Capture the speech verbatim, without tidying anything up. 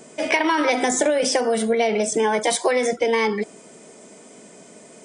Карман, блядь, насру и все, будешь гулять, блядь, смело. Тебя в школе запинают, блядь.